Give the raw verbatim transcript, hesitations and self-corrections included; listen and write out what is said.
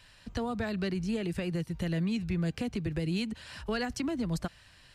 التوابع البريدية لفائدة التلاميذ بمكاتب البريد والاعتماد مستقبلا